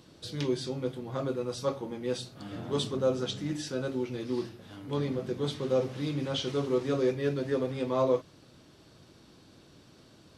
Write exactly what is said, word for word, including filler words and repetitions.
Smiluj se umetu Muhameda na svakome mjestu. Gospodar, zaštiti sve nedužne ljude. Molimo te, Gospodar, primi naše dobro djelo, jer nijedno djelo nije malo.